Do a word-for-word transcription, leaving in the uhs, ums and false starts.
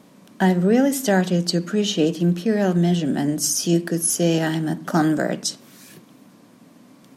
I've really started to appreciate imperial measurements, you could say I'm a convert.